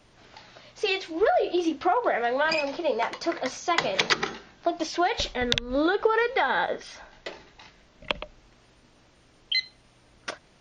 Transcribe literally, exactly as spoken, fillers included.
See, it's really easy programming. I'm not even kidding. That took a second. Flick the switch, and look what it does.